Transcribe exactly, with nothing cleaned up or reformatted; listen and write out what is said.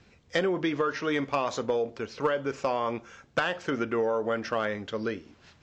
and it would be virtually impossible to thread the thong back through the door when trying to leave.